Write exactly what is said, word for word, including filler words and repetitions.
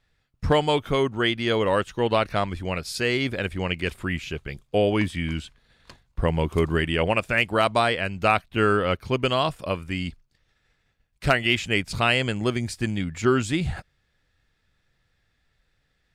Promo code radio at art scroll dot com if you want to save and if you want to get free shipping. Always use promo code radio. I want to thank Rabbi and Doctor Uh, Klibanoff of the Congregation Eitz Chaim in Livingston, New Jersey.